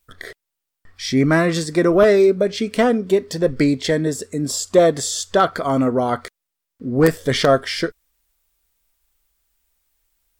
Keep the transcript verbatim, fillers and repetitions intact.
She manages to get away, but she can't get to the beach and is instead stuck on a rock with the shark sh-